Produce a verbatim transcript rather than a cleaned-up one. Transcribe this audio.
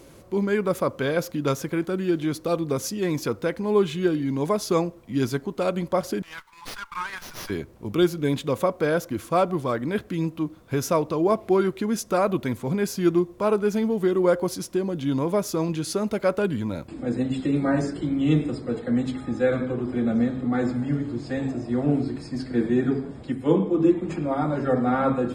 Por meio da FAPESC e da Secretaria de Estado da Ciência, Tecnologia e Inovação e executado em parceria com o Sebrae S C. O presidente da FAPESC, Fábio Wagner Pinto, ressalta o apoio que o Estado tem fornecido para desenvolver o ecossistema de inovação de Santa Catarina. Mas a gente tem mais quinhentas praticamente que fizeram todo o treinamento, mais mil e duzentas e onze que se inscreveram, que vão poder continuar na jornada de